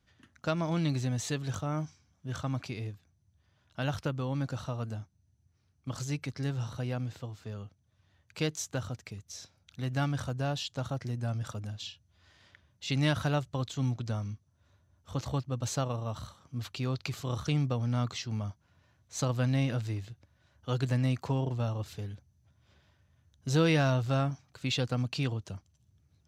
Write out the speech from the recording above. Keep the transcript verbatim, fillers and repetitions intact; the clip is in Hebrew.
כמה עונג זה מסב לך וכמה כאב. הלכת בעומק החרדה. מחזיק את לב החיה מפרפר. קץ תחת קץ. לידה מחדש תחת לידה מחדש. שיני החלב פרצו מוקדם. חותכות בבשר הרך. מבקיעות כפרחים בעונה הגשומה. סרבני אביב. רקדני קור וערפל. זוהי האהבה כפי שאתה מכיר אותה.